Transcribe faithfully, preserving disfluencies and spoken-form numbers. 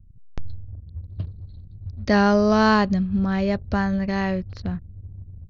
Да ладно, моя понравится.